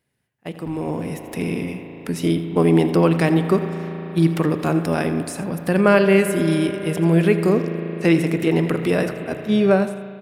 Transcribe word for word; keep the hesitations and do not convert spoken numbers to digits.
Hay como, este, pues sí, movimiento volcánico y por lo tanto hay muchas aguas termales y es muy rico. Se dice que tienen propiedades curativas.